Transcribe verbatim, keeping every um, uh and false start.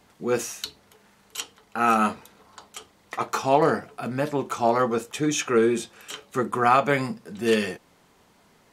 with uh, a collar, a metal collar with two screws for grabbing the